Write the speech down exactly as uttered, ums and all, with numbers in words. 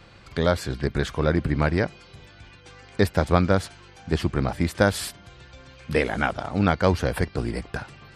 clases de preescolar y primaria, estas bandas de supremacistas de la nada, una causa-efecto directa.